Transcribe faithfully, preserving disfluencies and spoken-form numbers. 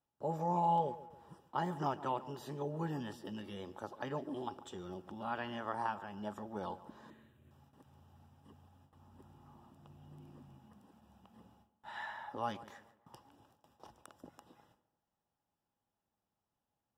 Overall, I have not gotten a single win in this in the game because I don't want to, and I'm glad I never have and I never will. Like,